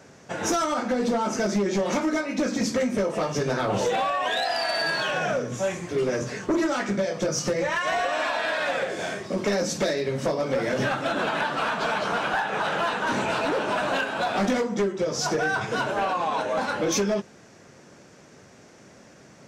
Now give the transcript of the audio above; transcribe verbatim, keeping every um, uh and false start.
So I'm going to ask as usual, have we got any Dusty Springfield fans in the house? Yes. Would you like a bit of Dusty? Yes. Well, get a spade and follow me. I don't do Dusty, but she loves